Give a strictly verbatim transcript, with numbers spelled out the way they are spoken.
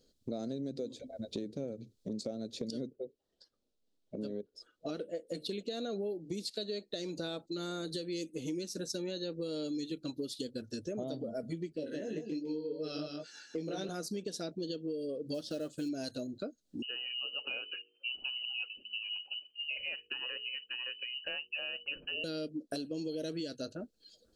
गाने में तो अच्छा रहना चाहिए था, इंसान अच्छे नहीं होते। Anyways, और एक्चुअली क्या है ना, वो बीच का जो एक टाइम था अपना, जब ये हिमेश रेशमिया जब म्यूजिक कंपोज किया करते थे, मतलब हाँ, अभी भी कर रहे हैं, लेकिन वो आ, इमरान हाशमी के साथ में जब बहुत सारा फिल्म आया था उनका, एल्बम वगैरह भी आता था,